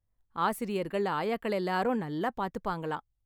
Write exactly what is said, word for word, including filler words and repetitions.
ஆசிரியர்கள், ஆயாக்கள் எல்லாரும் நல்லா பாத்துப்பாங்களாம்.